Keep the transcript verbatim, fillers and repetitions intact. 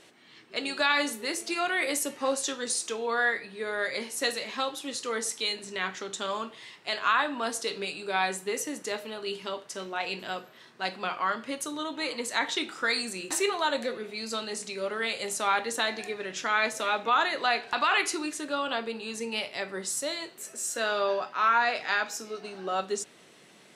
And you guys, this deodorant is supposed to restore your, it says it helps restore skin's natural tone. And I must admit, you guys, this has definitely helped to lighten up like my armpits a little bit. And it's actually crazy. I've seen a lot of good reviews on this deodorant, and so I decided to give it a try. So I bought it like, I bought it two weeks ago and I've been using it ever since. So I absolutely love this.